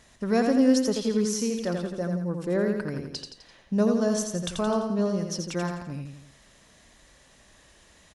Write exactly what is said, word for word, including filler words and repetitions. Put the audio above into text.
The revenues that he received out of them were very great, no less than twelve millions of drachmae.